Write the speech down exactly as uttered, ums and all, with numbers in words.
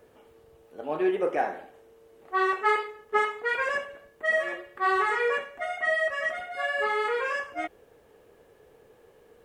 La mandue di boccale.